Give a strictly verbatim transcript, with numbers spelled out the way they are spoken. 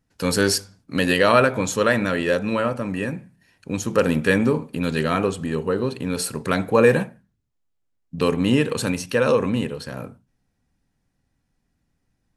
Entonces me llegaba la consola de Navidad nueva también, un Super Nintendo, y nos llegaban los videojuegos. ¿Y nuestro plan cuál era? Dormir, o sea, ni siquiera dormir, o sea,